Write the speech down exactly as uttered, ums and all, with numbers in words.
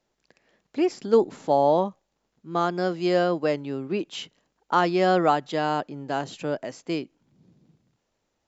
please look for Manervia when you reach Ayer Rajah Industrial Estate